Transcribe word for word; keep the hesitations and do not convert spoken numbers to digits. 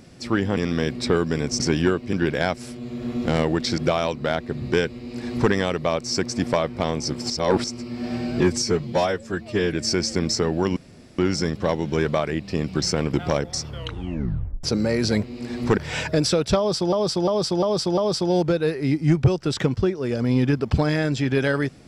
three hundred inmate turbine. It's a European one hundred F, uh, which is dialed back a bit, putting out about sixty-five pounds of thrust. It's a bifurcated system, so we're losing probably about eighteen percent of the pipes. It's amazing. And so tell us, tell us, tell us, tell us, tell us a little bit. You built this completely. I mean, you did the plans, you did everything.